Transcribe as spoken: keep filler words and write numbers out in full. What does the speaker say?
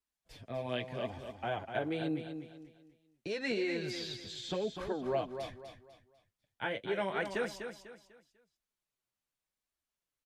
I'm like, oh, I, I mean, it is so corrupt. I, you know, I just,